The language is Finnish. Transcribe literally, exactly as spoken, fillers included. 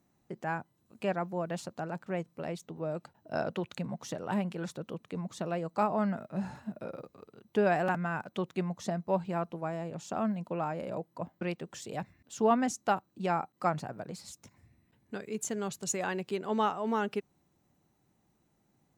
sitä kerran vuodessa tällä Great Place to Work-tutkimuksella, henkilöstötutkimuksella, joka on työelämätutkimukseen pohjautuva ja jossa on niin kuin laaja joukko yrityksiä Suomesta ja kansainvälisesti. No itse nostaisin ainakin oma, omaankin